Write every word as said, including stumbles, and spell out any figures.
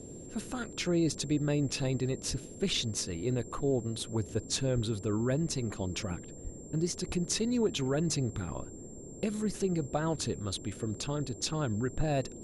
The factory is to be maintained in its efficiency in accordance with the terms of the renting contract and is to continue its renting power. Everything about it must be from time to time repaired